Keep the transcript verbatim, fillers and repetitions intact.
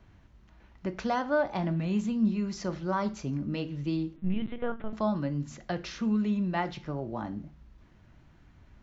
The clever and amazing use of lighting makes the musical performance a truly magical one.